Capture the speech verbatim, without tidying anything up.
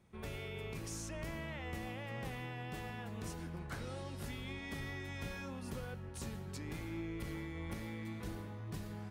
Make sense, I'm confused, but today